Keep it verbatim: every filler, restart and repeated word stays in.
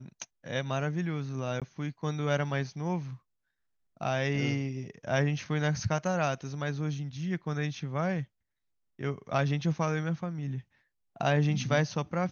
é maravilhoso lá. Eu fui quando eu era mais novo, Ah, aí a gente foi nas cataratas, mas hoje em dia, quando a gente vai, eu, a gente eu falo eu e minha família. A gente vai uhum. só pra